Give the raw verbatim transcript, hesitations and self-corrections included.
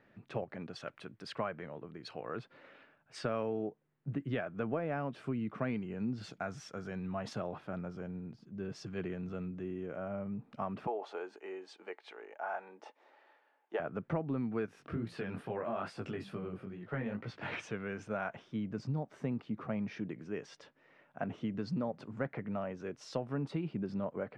talk and Deception describing all of these horrors. So, the, yeah, the way out for Ukrainians, as as in myself and as in the civilians and the um, armed forces, is victory. And yeah, the problem with Putin for us, at least for, for the Ukrainian perspective, is that he does not think Ukraine should exist. And he does not recognize its sovereignty. He does not recognize